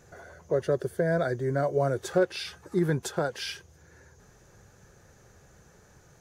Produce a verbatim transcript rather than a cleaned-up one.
Watch out the fan. I do not want to touch, even touch